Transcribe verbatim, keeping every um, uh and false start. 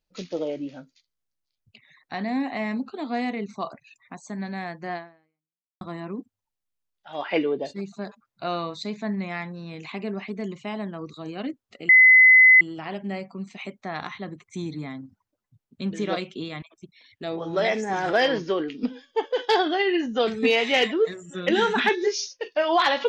ممكن تغيّريها؟ أنا آآ ممكن أغيّر الفقر، حاسة إن أنا ده أغيّره. آه، حلو ده. شايفة آه، شايفة إن يعني الحاجة الوحيدة اللي فعلًا لو اتغيّرت العالم ده هيكون في حتّة أحلى بكتير يعني. أنتِ بالضبط. رأيِك إيه؟ يعني أنتِ لو والله نفس أنا هاغيّر الظ آه. الظلم. هاغيّر الظلم، يعني هادوس اللي هو ما بالضبط. حدّش هو على فكرة